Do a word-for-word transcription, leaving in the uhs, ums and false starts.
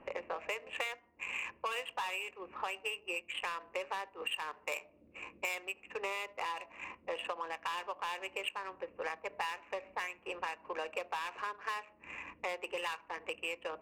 اضافه میشه. بارش برای روزهای یک شنبه و دوشنبه میتونه در شمال غرب و غرب کشورمون به صورت برف سنگین و کولاک برف هم هست. دیگه لغزندگی جاده